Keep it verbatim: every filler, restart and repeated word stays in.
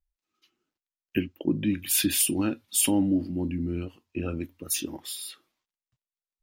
Elle prodigue ses soins sans mouvement d'humeur et avec patience.